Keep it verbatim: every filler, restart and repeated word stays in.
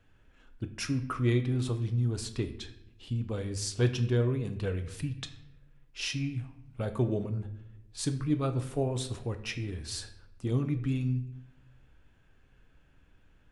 The true creators of the new estate, he by his legendary and daring feat, she, like a woman, simply by the force of what she is, the only being